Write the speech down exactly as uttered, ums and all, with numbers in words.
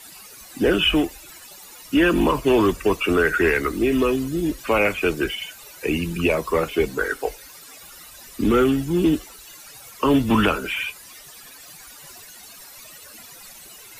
Nanso ye ma ho report na hwe no me mangu fire service e bi akra se bebo mangu ambulance